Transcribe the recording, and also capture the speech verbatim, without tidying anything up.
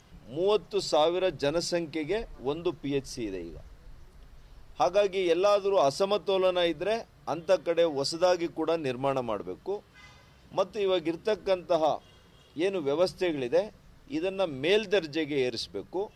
ಮೂವತ್ತು ಸಾವಿರ ಜನಸಂಖ್ಯೆಗೆ ಒಂದು ಪಿ ಎಚ್ ಸಿ ಇದೆ ಈಗ. ಹಾಗಾಗಿ ಎಲ್ಲಾದರೂ ಅಸಮತೋಲನ ಇದ್ದರೆ ಅಂಥ ಕಡೆ ಹೊಸದಾಗಿ ಕೂಡ ನಿರ್ಮಾಣ ಮಾಡಬೇಕು. ಮತ್ತು ಇವಾಗಿರ್ತಕ್ಕಂತಹ ಏನು ವ್ಯವಸ್ಥೆಗಳಿದೆ ಇದನ್ನು ಮೇಲ್ದರ್ಜೆಗೆ ಏರಿಸಬೇಕು.